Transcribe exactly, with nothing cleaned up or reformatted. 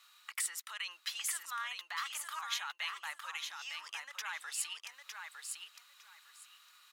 X is putting peace of mind back in car shopping by putting you in the driver's seat.